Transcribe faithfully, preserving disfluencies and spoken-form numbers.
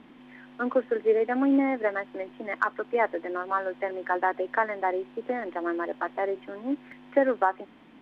În cursul zilei de mâine, vremea se menține apropiată de normalul termic al datei calendaristice în cea mai mare parte a regiunii. Cerul va fi